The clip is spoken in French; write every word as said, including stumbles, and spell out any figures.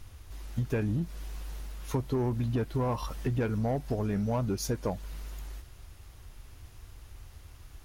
Italie: photo obligatoire également pour les moins de sept ans.